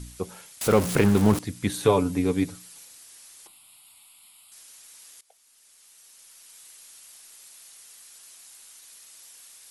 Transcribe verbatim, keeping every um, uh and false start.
però prendo molti più soldi, capito?